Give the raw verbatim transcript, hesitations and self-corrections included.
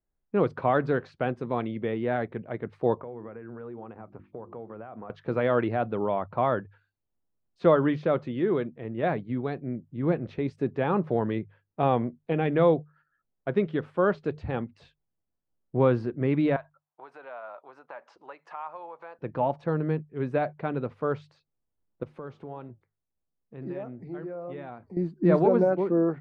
you know, his cards are expensive on eBay. Yeah, I could I could fork over, but I didn't really want to have to fork over that much because I already had the raw card. So I reached out to you, and and yeah, you went and you went and chased it down for me. Um, and I know, I think your first attempt was maybe at was it a was it that Lake Tahoe event, the golf tournament? It was that kind of the first the first one. And yeah, then he, um, yeah, he's, he's yeah. What was that what, for?